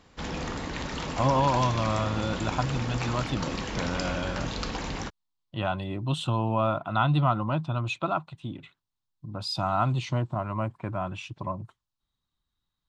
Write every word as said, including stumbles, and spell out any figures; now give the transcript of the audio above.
اه اه اه لحد ما دلوقتي بقت آه، يعني بص، هو انا عندي معلومات، انا مش بلعب كتير بس عندي شوية معلومات كده عن الشطرنج.